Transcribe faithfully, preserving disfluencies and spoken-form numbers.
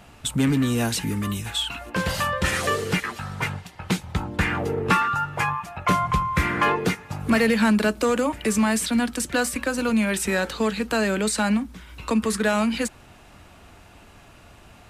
Bienvenidas y bienvenidos. María Alejandra Toro es maestra en Artes Plásticas de la Universidad Jorge Tadeo Lozano, con posgrado en gestión